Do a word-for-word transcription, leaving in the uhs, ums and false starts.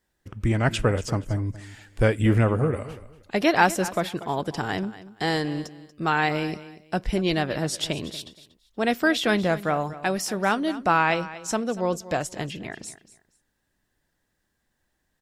be an expert at something that you've never heard of? I get asked this question all the time, and my opinion of it has changed. When I first joined DevRel, I was surrounded by some of the world's best engineers.